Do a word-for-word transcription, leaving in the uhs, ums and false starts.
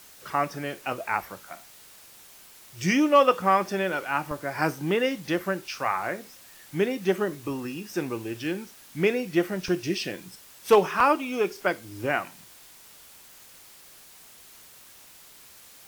continent of Africa. Do you know the continent of Africa has many different tribes, many different beliefs and religions, many different traditions? So how do you expect them